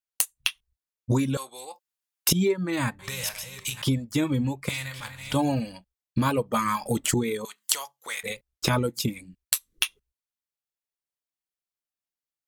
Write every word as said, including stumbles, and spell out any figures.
Wi lobo tye me adek i kin jami mukene madongo ma Lubanga ocweyo cok kwede calo ceng.